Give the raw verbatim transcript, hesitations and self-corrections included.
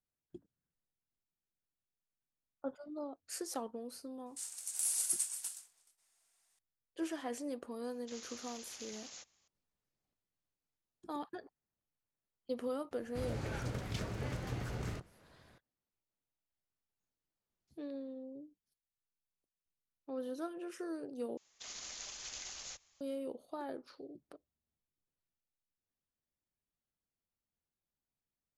啊，真的是小公司吗？就是还是你朋友的那种初创企业？哦，那你朋友本身也是？嗯，我觉得就是有也有坏处吧。